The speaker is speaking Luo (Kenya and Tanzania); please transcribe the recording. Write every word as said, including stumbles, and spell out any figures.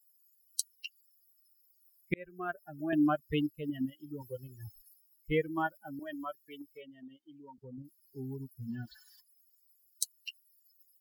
Ker mar ang'wen mar piny Kenya ne iluongo ni ng'a? Ker mar ang'wen mar piny Kenya ne iluongo ni Uhuru Kenyatta.